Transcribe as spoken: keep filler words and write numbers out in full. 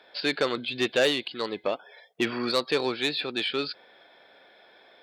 comme du détail et qui n'en est pas, et vous vous interrogez sur des choses